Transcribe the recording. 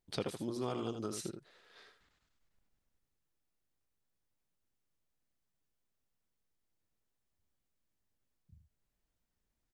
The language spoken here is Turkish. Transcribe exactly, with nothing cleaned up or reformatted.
tarafımız var lan nasıl?